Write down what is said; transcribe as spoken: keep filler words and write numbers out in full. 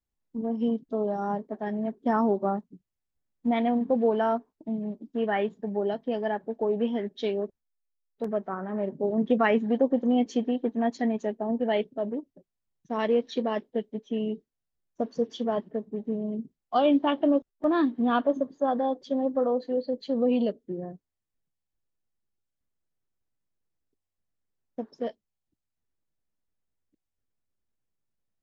वही तो यार, पता नहीं अब क्या होगा। मैंने उनको बोला, उनकी वाइफ को बोला कि अगर आपको कोई भी हेल्प चाहिए हो तो बताना मेरे को। उनकी वाइफ भी तो कितनी अच्छी थी, कितना अच्छा नेचर था उनकी वाइफ का भी। सारी अच्छी बात करती थी, सबसे अच्छी बात करती थी। और इनफैक्ट मेरे को ना यहाँ पे सबसे ज्यादा अच्छी, मेरे पड़ोसियों से अच्छी वही लगती है सबसे।